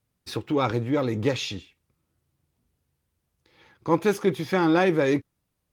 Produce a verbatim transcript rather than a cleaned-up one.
surtout à réduire les gâchis. Quand est-ce que tu fais un live avec